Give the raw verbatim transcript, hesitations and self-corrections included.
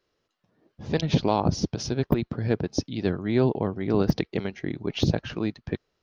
Finnish law specifically prohibits either real or realistic imagery which sexually depicts